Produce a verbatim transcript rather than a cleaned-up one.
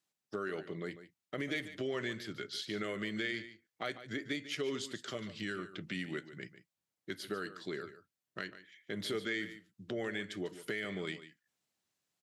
very openly. I mean, they've born into this, you know, I mean, they, I, they, they chose to come here to be with me. It's very clear, right? And so they've born into a family